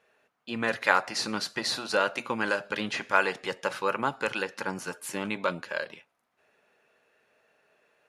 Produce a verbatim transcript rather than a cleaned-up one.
I mercati sono spesso usati come la principale piattaforma per le transazioni bancarie.